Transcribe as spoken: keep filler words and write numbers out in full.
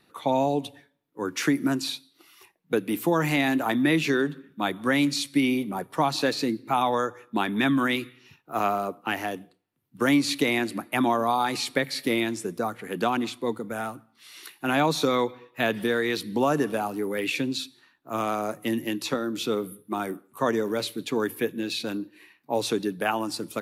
called or treatments. But beforehand, I measured my brain speed, my processing power, my memory. Uh, I had brain scans, my M R I, SPECT scans that Doctor Hedani spoke about. And I also had various blood evaluations uh, in, in terms of my cardiorespiratory fitness, and also did balance and flexibility.